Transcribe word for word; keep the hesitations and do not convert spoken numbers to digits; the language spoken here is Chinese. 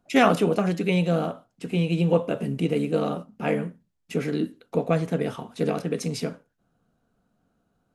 这样就我当时就跟一个就跟一个英国本本地的一个白人，就是跟我关系特别好，就聊得特别尽兴儿。